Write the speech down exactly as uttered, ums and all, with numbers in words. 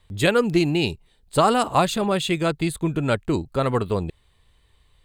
జనం దీన్ని చాలా ఆషామాషీగా తీసుకుంటున్నట్టు కనబడుతోంది.